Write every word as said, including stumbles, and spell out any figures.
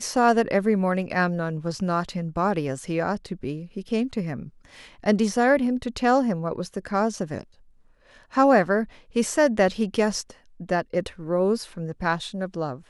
saw that every morning Amnon was not in body as he ought to be, he came to him, and desired him to tell him what was the cause of it. However, he said that he guessed that it arose from the passion of love.